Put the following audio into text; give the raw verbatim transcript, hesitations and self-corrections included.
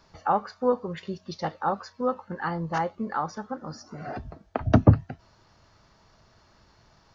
Augsburg umschließt die Stadt Augsburg von allen Seiten außer von Osten.